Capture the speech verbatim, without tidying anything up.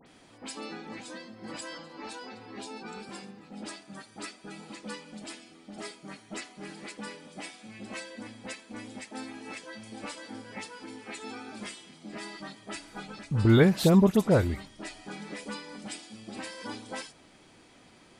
Μπλε σαν πορτοκάλι.